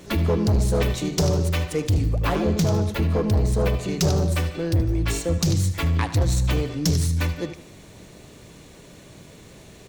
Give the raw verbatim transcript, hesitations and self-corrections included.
Become my salty dance. They give I a chance. Become my salty dance. My lyrics so crisp, I just can't miss the